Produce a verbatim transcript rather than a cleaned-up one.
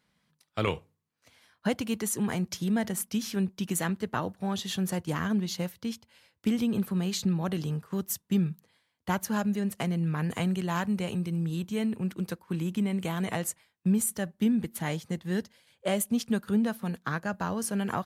Hallo. Heute geht es um ein Thema, das dich und die gesamte Baubranche schon seit Jahren beschäftigt, Building Information Modeling, kurz B I M. Dazu haben wir uns einen Mann eingeladen, der in den Medien und unter Kolleginnen gerne als Mister B I M bezeichnet wird. Er ist nicht nur Gründer von AGABau, sondern auch